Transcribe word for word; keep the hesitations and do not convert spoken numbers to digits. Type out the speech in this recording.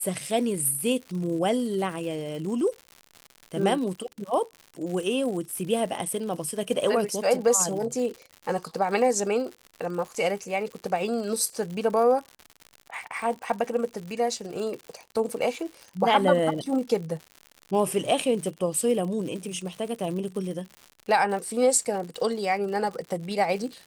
تسخني الزيت مولع يا لولو، تمام، امم وتقعي هوب وايه وتسيبيها بقى سنه بسيطه كده، اوعي طيب توطي السؤال النار بس، هو عليها. انت انا كنت بعملها زمان لما اختي قالت لي، يعني كنت بعين نص تتبيله بره، ح- حبه كده من التتبيله عشان ايه بتحطهم في الاخر، لا وحبه لا لا لا، بحطيهم كده. ما هو في الاخر انت بتعصري ليمون، انت مش محتاجه تعملي كل ده. لا انا في ناس كانت بتقول لي يعني ان انا التتبيله عادي،